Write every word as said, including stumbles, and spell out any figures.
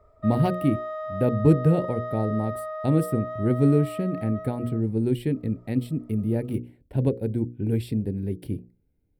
ꯃꯍꯥꯛꯀꯤ ꯗ Buddha or Carl marks ꯑꯃꯁꯨꯡ revolution and counter revolution in ancient ꯏꯟꯗꯤꯌꯥꯒꯤ ꯊꯕꯛ ꯑꯗꯨ ꯂꯣꯏꯁꯤꯟꯗꯅ ꯂꯩꯈꯤ꯫